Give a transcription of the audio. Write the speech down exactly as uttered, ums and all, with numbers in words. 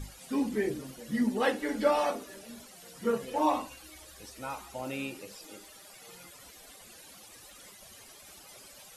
Stupid. You like your job? You're fucked. It's not funny. It's,